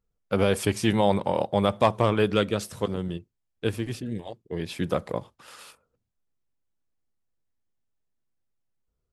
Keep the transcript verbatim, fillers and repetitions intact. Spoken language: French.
Eh ben, effectivement, on on n'a pas parlé de la gastronomie. Effectivement, oui, je suis d'accord.